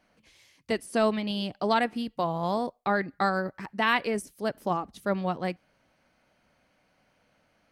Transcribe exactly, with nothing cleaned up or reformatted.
that so many, a lot of people are, are that is flip-flopped from what like